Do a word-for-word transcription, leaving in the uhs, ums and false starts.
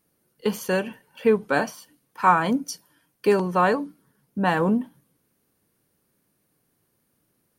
Uthr, rhywbeth, paent, gulddail, mewn.